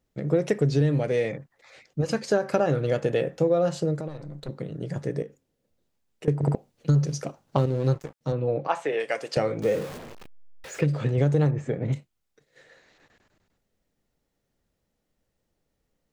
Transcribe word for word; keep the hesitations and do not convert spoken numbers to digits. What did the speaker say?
ねこれ結構ジレンマで、めちゃくちゃ辛いの苦手で、唐辛子の辛いのが特に苦手で、結構、なんていうんですか、あの、なんて、あの、汗が出ちゃうんで、結構苦手なんですよね。